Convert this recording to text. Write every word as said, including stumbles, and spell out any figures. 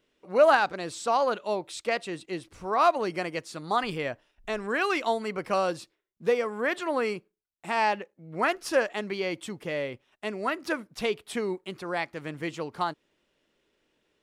will happen is Solid Oak Sketches is probably going to get some money here, and really only because they originally had went to N B A two K and went to Take-Two Interactive and Visual Content.